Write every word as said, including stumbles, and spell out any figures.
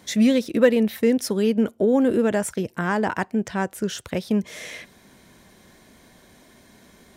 Schwierig, über den Film zu reden, ohne über das reale Attentat zu sprechen.